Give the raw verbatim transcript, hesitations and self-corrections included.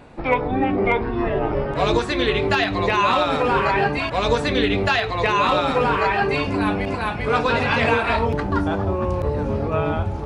Kalau gue sih milih Dikta ya kalau jauh lah anjing. Kalau gue sih milih Dikta ya kalau jauh lah anjing. Kenapa kenapa? Kalau gue jadi cewek. Satu, yang kedua.